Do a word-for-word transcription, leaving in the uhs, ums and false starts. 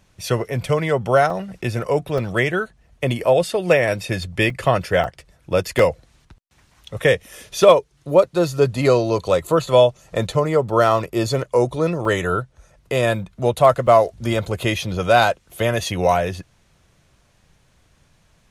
So Antonio Brown is an Oakland Raider, and he also lands his big contract. Let's go. Okay, so what does the deal look like? First of all, Antonio Brown is an Oakland Raider, and we'll talk about the implications of that fantasy-wise